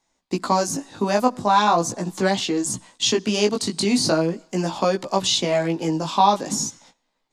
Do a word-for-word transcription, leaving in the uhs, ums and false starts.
because whoever plows and threshes should be able to do so in the hope of sharing in the harvest.